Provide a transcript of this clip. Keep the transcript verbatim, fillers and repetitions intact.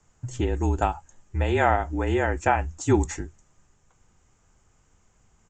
铁路的梅尔维尔站旧址。